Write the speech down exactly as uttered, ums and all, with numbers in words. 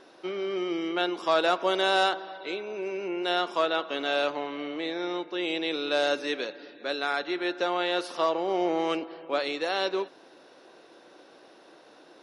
من خلقنا إنا خلقناهم من طين لازب بل عجبت ويسخرون وإذا ذكروا